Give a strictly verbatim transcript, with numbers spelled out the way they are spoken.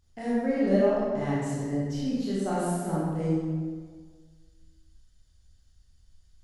Every little accident teaches us something.